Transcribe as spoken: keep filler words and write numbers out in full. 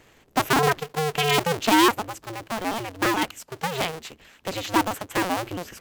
Tô falando aqui com quem é do jazz, da música contemporânea, do balé, que escuta a gente. Tem gente da dança de salão que nos escuta.